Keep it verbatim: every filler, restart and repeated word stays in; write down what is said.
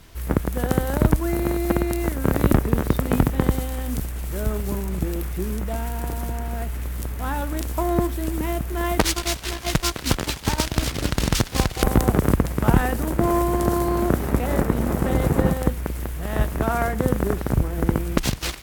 The weary to sleep and the wounded to die, while reposing at night, night, night on the wall, by the wolves carrying faggots that guarded the